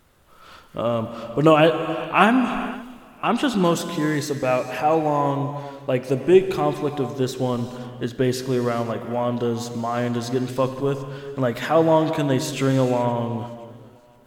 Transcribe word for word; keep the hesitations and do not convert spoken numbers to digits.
Um, but no, I, I'm, I'm just most curious about how long, like the big conflict of this one is basically around like Wanda's mind is getting fucked with, and like how long can they string along